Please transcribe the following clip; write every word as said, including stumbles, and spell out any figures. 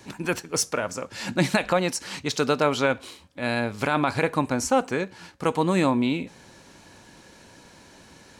Będę tego sprawdzał. No i na koniec jeszcze dodał, że w ramach rekompensaty proponują mi